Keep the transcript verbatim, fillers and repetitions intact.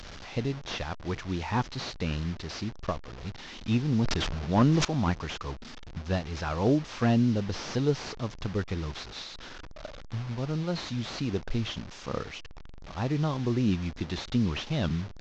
headed chap which we have to stain to see properly, even with this wonderful microscope, that is our old friend the bacillus of tuberculosis. Uh, but unless you see the patient first, I do not believe you could distinguish him